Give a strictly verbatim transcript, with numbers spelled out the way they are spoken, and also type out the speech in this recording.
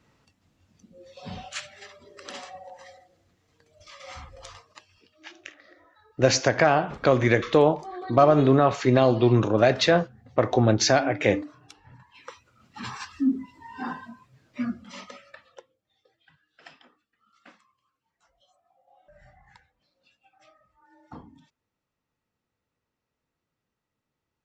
Destacar que el director va abandonar el final d'un rodatge per començar aquest.